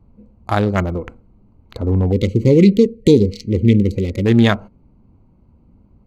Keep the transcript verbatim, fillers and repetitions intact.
al ganador. Cada uno vota a su favorito, todos los miembros de la academia